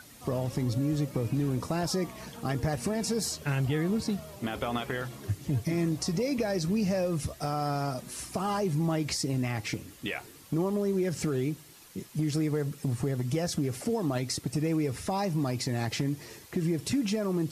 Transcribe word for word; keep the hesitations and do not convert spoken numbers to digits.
For all things music, both new and classic, I'm Pat Francis. I'm Gary Lucy. Matt Belknap here. And today, guys, we have uh, five mics in action. Yeah. Normally we have three. Usually if we, have, if we have a guest, we have four mics. But today we have five mics in action because we have two gentlemen